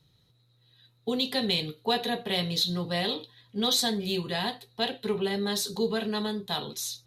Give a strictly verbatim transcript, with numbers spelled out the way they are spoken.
Únicament quatre premis Nobel no s'han lliurat per problemes governamentals.